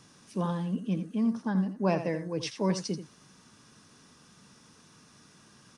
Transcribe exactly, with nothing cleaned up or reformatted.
flying in inclement weather, which forced it